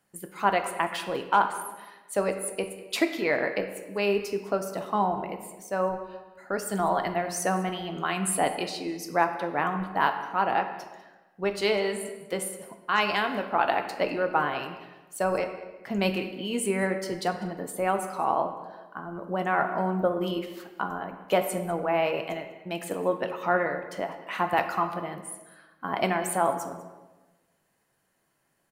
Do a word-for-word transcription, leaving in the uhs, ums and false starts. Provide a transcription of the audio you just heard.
Is the product's actually us? So it's it's trickier. It's way too close to home. It's so personal, and there's so many mindset issues wrapped around that product, which is this: I am the product that you're buying. So it can make it easier to jump into the sales call um, when our own belief uh, gets in the way, and it makes it a little bit harder to have that confidence uh, in ourselves